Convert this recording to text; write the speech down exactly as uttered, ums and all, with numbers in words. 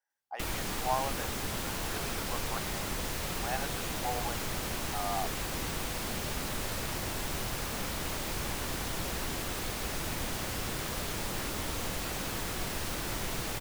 I can swallow this. Really look like Atlantis is rolling. Uh,